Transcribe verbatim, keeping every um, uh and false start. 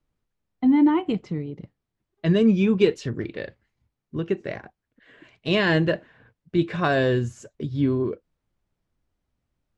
And then I get to read it. And then you get to read it. Look at that. And because you